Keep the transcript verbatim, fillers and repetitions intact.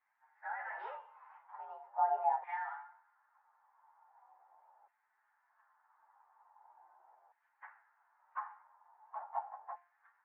Over here, we need to plug in our power.